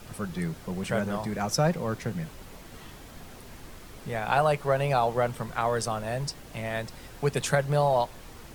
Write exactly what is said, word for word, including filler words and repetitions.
prefer to do, but would you rather do it outside or treadmill? Yeah, I like running. I'll run from hours on end, and with the treadmill,